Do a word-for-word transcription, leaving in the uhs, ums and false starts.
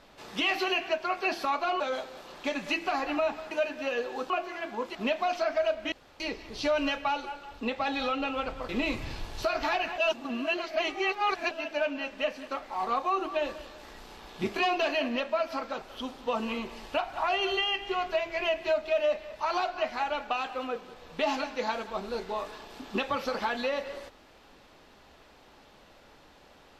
देशले त्यत्रो चाहिँ सदन के अरे जित्ताखेरिमा उसमा चाहिँ भोट नेपाल सरकार सेवा नेपाल नेपाली लन्डनबाट नि सरकार जितेर देशभित्र अरबौँ रुपियाँ भित्राउँदाखेरि नेपाल सरकार चुप बस्ने र अहिले त्यो चाहिँ के अरे त्यो के अरे अलग देखाएर बाटोमा बेहाल देखाएर बस्ने नेपाल सरकारले